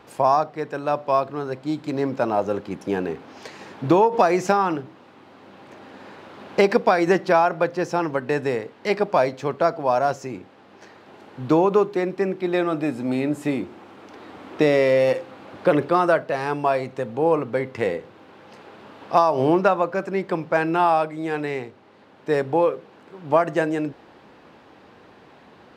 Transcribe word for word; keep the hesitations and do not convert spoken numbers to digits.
फाक के अल्लाह पाक ने हकीकी नेमतां नाज़िल कीतियां ने। दो भाई सन, एक भाई दे चार बच्चे सन वड्डे दे, एक भाई छोटा कुवारा सी। दो दो तीन तीन किले उन्हां दी ज़मीन सी ते कणकां दा टाइम आई ते बोल बैठे। आ हुण दा वक्त नहीं, कंपैनां आ गईयां ने ते बो वड़ जांदियां ने।